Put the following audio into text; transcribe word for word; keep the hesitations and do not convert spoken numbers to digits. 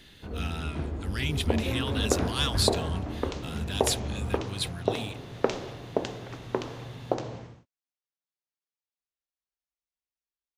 uh, arrangement hailed as a milestone. Uh, that's that was released.